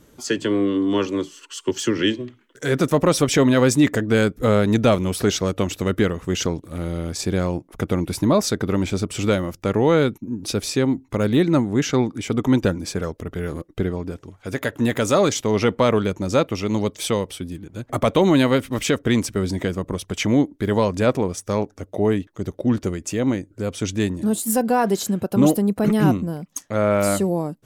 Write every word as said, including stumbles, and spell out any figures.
С этим можно всю жизнь. Этот вопрос вообще у меня возник, когда я э, недавно услышал о том, что, во-первых, вышел э, сериал, в котором ты снимался, который мы сейчас обсуждаем, а второе, совсем параллельно вышел еще документальный сериал про Перевал, Перевал Дятлова. Хотя, как мне казалось, что уже пару лет назад уже, ну вот, все обсудили, да? А потом у меня вообще, в принципе, возникает вопрос, почему Перевал Дятлова стал такой какой-то культовой темой для обсуждения? Ну, очень загадочно, потому ну, что непонятно все.